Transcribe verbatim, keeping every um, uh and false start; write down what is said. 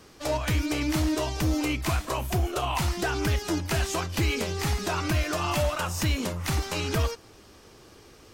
En mi mundo único y profundo, dame tu beso aquí, dámelo ahora sí. Y yo